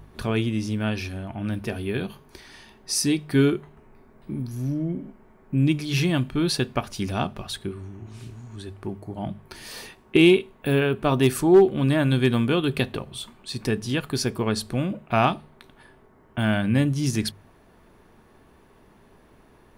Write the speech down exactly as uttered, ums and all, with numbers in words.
travailler des images en intérieur, c'est que vous négligez un peu cette partie-là, parce que vous n'êtes pas au courant, et euh, par défaut, on est un E V number de quatorze, c'est-à-dire que ça correspond à un indice d'exploitation.